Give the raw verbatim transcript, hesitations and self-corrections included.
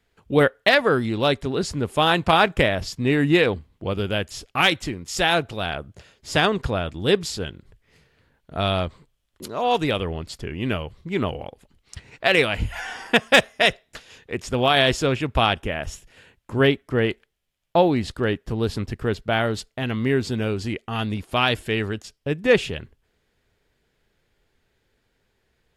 wherever you like to listen to fine podcasts near you, whether that's iTunes, SoundCloud, SoundCloud, Libsyn, uh, all the other ones too. You know, you know all of them. Anyway, it's the Y I Social Podcast. Great, great, always great to listen to Chris Barrows and Amir Zanozzi on the Five Favorites edition.